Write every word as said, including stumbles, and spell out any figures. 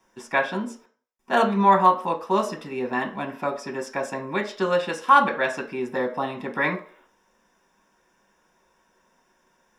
discussions. That'll be more helpful closer to the event when folks are discussing which delicious Hobbit recipes they're planning to bring.